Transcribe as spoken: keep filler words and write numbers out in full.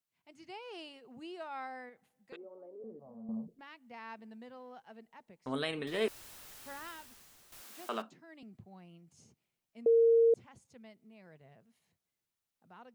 And today we are smack dab in the middle of an epic story, perhaps just a turning point in the Testament narrative about a